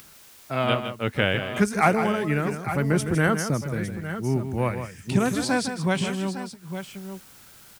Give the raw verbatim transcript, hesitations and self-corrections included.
Um, okay. Because I don't want to, you know, if I mispronounce something, oh boy. Can I just ask a question real quick?